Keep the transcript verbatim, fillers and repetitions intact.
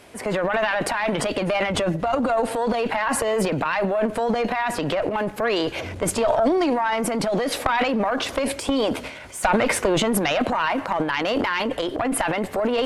Because you're running out of time to take advantage of BOGO full-day passes. You buy one full-day pass, you get one free. This deal only runs until this Friday, March fifteenth. Some exclusions may apply. Call nine eight nine, eight one seven, four eight